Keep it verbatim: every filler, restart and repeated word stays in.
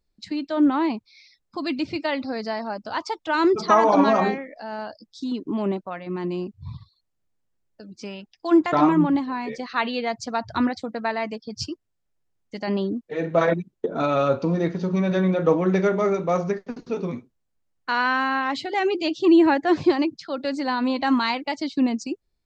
কিছুই তো নয়, খুবই ডিফিকাল্ট হয়ে যায় হয়তো। আচ্ছা, ট্রাম্প ছাড়া তোমার আর কি মনে পড়ে, মানে যে কোনটা তোমার মনে হয় যে হারিয়ে যাচ্ছে বা আমরা ছোটবেলায় দেখেছি যেটা নেই? এর বাইরে তুমি দেখেছো কিনা জানি না, ডবল ডেকার বাস দেখেছো তুমি? আহ আসলে আমি দেখিনি, হয়তো আমি অনেক ছোট ছিলাম, আমি এটা মায়ের কাছে শুনেছি।